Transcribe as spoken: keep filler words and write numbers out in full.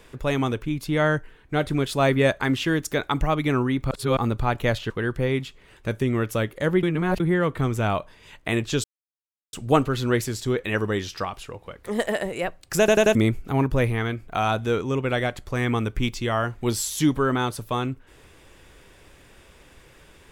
play them on the P T R. Not too much live yet. I'm sure it's gonna. I'm probably gonna repost it on the podcast Twitter page. That thing where it's like every new hero comes out, and it's just one person races to it, and everybody just drops real quick. Yep. Because that, that, that's me. I want to play Hammond. Uh, the little bit I got to play him on the P T R was super amounts of fun.